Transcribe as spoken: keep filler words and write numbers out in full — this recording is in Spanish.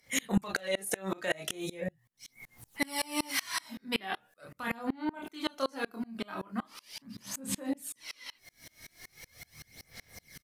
un poco de esto, un poco de aquello. Eh, mira, para un martillo todo se ve como un clavo, ¿no? Entonces,